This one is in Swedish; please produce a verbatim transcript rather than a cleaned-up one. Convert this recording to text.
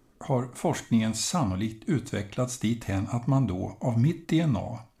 har forskningen sannolikt utvecklats dithän att man då av mitt D N A